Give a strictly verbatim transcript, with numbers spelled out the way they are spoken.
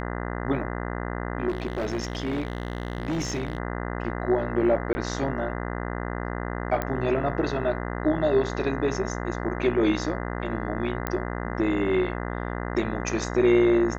Bueno, lo que pasa es que dicen que cuando la persona apuñala a una persona una, dos, tres veces es porque lo hizo en un momento de, de mucho estrés,